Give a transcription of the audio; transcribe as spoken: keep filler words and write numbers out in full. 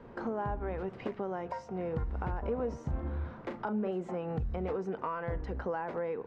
collaborate with people like Snoop. Uh, it was amazing, and it was an honor to collaborate